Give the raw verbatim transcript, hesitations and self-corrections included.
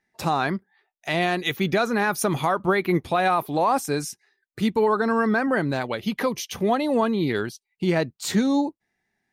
time. And if he doesn't have some heartbreaking playoff losses, people are going to remember him that way. He coached twenty-one years. He had two